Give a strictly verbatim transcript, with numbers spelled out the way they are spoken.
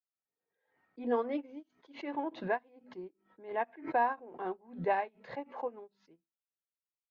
Il en existe différentes variétés, mais la plupart ont un goût d'ail très prononcé.